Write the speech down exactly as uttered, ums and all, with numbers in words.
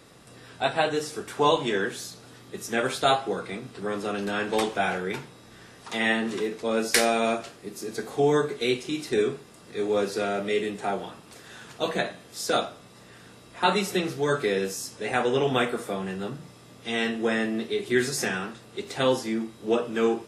I've had this for twelve years. It's never stopped working. It runs on a nine volt battery, and it was uh, it's it's a Korg A T two. It was uh, made in Taiwan. Okay, so how these things work is they have a little microphone in them, and when it hears a sound, it tells you what note